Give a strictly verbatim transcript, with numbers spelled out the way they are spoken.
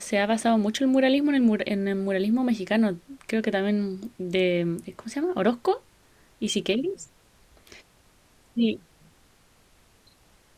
se ha basado mucho el muralismo en el, mur en el muralismo mexicano. Creo que también de, ¿cómo se llama? Orozco y Siqueiros. Sí,